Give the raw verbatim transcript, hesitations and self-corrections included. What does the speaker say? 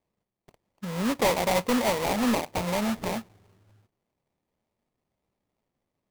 หืมเกิดอะไรขึ้นเอ่ยเล่าให้หมอฟังได้ไหมคะ